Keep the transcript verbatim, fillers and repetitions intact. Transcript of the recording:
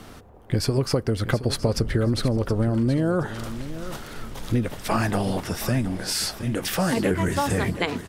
Okay, so it looks like there's a couple spots up here. I'm just going to look around there. I need to find all of the things. I need to find everything.